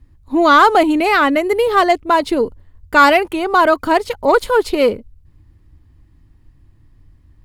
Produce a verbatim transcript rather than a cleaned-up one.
હું આ મહિને આનંદની હાલતમાં છું કારણ કે મારો ખર્ચ ઓછો છે.